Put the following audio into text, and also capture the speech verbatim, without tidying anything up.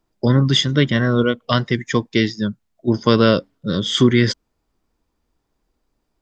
Onun dışında genel olarak Antep'i çok gezdim. Urfa'da, e, Suriye